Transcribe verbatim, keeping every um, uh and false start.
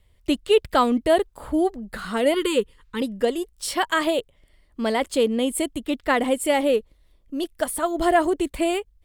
Ticket counter खूप घाणेरडे आणि गलिच्छ आहे. मला चेन्नईचे तिकीट काढायचे आहे, मी कसा उभा राहू तिथे?